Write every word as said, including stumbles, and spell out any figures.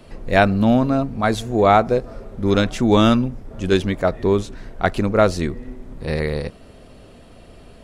É a nona mais voada durante o ano de dois mil e quatorze aqui no Brasil. É,